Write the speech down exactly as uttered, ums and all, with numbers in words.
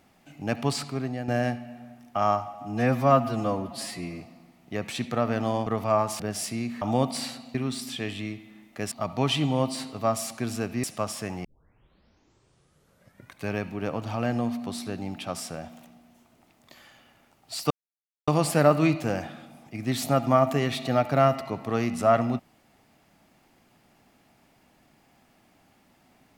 neposkvrněné a nevadnoucí je připraveno pro vás v besích a moc víru střeží a Boží moc vás skrze víru spasení, které bude odhaleno v posledním čase. Z toho se radujte, i když snad máte ještě nakrátko projít zármut